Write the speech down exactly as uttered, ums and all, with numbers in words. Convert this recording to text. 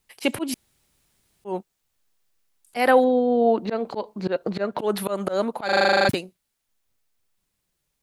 Tipo, de- era o Jean- Jean- Jean-Claude Van Damme com a.